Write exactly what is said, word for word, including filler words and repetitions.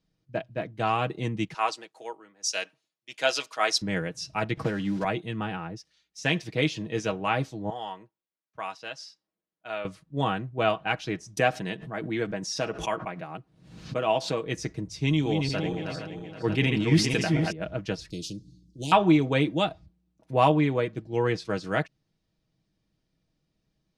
that, that God in the cosmic courtroom has said, because of Christ's merits, I declare you right in my eyes. Sanctification is a lifelong process of one, well, actually it's definite, right? We have been set apart by God, but also it's a continual setting. We're getting used to the idea of justification while we await what? While we await the glorious resurrection.